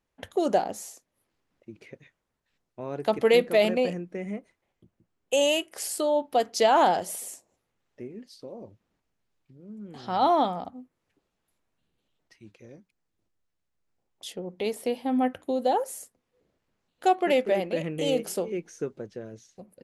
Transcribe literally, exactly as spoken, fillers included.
चटकू दास। ठीक है। और कपड़े कितने कपड़े पहने पहनते हैं? एक सौ पचास। डेढ़ सौ। हम्म। हाँ। ठीक है। छोटे से है मटकू दास, कपड़े कपड़े पहने पहने एक सौ एक सौ पचास।